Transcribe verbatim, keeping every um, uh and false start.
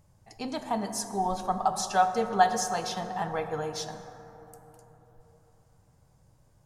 Independent schools from obstructive legislation and regulation.